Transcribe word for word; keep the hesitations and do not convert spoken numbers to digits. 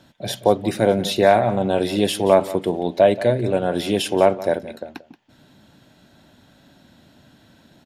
Es pot diferenciar en l'energia solar fotovoltaica i l'energia solar tèrmica.